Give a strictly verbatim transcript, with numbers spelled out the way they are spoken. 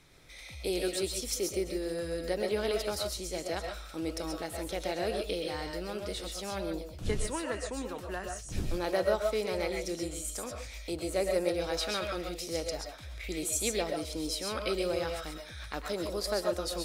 Et l'objectif, c'était d'améliorer l'expérience utilisateur en mettant en place un catalogue et la demande d'échantillons en ligne. Quelles sont les actions mises en place? On a d'abord fait une analyse de l'existant et des axes d'amélioration d'un point de vue utilisateur, puis les cibles, leur définition et les wireframes. Après une grosse phase d'intention